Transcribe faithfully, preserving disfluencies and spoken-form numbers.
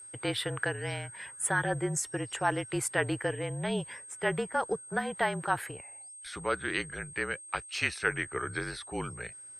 Meditation कर रहे हैं, सारा दिन स्पिरिचुअलिटी स्टडी कर रहे हैं, नहीं, स्टडी का उतना ही टाइम काफी है। सुबह जो एक घंटे में अच्छी स्टडी करो, जैसे स्कूल में